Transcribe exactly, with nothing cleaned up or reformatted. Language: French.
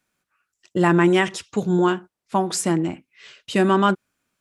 la manière qui, pour moi, fonctionnait. Puis à un moment